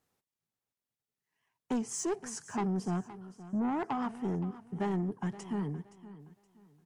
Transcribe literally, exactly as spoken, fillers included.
A six comes up more often than a ten.